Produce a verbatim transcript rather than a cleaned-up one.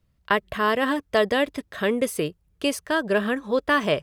अट्ठारह तदर्थ खण्ड से किसका ग्रहण होता है?